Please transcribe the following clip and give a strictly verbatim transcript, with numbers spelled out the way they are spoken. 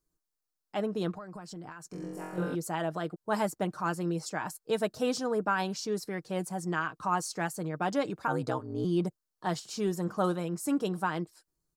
I think the important question to ask is exactly what you said of like, what has been causing me stress? If occasionally buying shoes for your kids has not caused stress in your budget, you probably don't need a shoes and clothing sinking fund.